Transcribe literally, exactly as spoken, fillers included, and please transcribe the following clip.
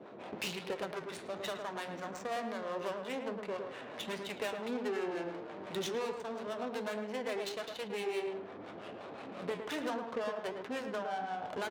Et puis j'ai peut-être un peu plus confiance en ma mise en scène aujourd'hui, donc euh, je me suis permis de, de jouer au sens vraiment de m'amuser, d'aller chercher des... d'être plus dans le corps, d'être plus dans